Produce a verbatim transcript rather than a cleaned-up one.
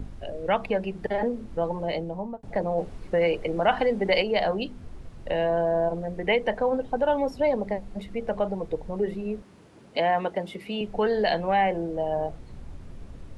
راقية جدا، رغم ان هم كانوا في المراحل البدائية قوي. آه، من بداية تكون الحضارة المصرية ما كانش فيه التقدم التكنولوجي، آه، ما كانش فيه كل انواع